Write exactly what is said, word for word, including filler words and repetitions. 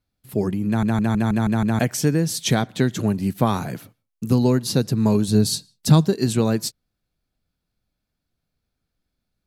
forty-nine. Exodus chapter twenty-five. The Lord said to Moses, "Tell the Israelites